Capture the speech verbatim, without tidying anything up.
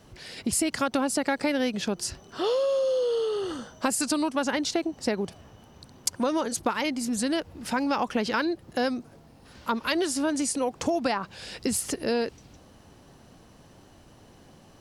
Ich sehe gerade, du hast ja gar keinen Regenschutz. Hast du zur Not was einstecken? Sehr gut. Wollen wir uns beeilen? In diesem Sinne fangen wir auch gleich an. Ähm, am einundzwanzigsten Oktober ist... Äh,